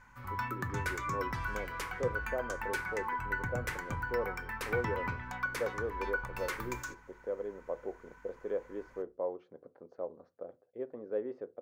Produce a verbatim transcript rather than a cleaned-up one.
Пустые деньги в ноль ноль. То же самое происходит и с музыкантами, актерами, блогерами, когда звезды резко зажглись и спустя время потухли, растеряв весь свой полученный потенциал на старте. И это не зависит от